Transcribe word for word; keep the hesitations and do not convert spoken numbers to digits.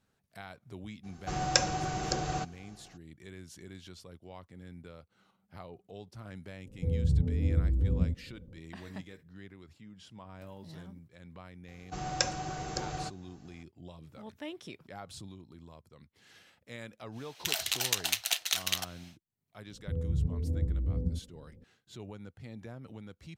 at the Wheaton Bank on Main Street. It is it is just like walking into how old-time banking used to be, and I feel like should be, when you get greeted with huge smiles yeah. and, and by name. Absolutely love them. Well, thank you. Absolutely love them. And a real quick story on, I just got goosebumps thinking about this story. So when the pandemic, when the P